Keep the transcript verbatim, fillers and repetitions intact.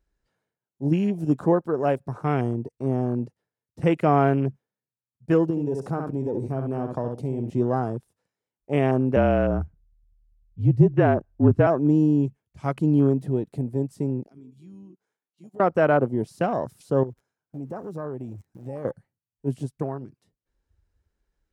leave the corporate life behind and take on building this company that we have now called K M G Life. And uh, you did that without me talking you into it, convincing. I mean, you you brought that out of yourself. So, I mean, that was already there. It was just dormant.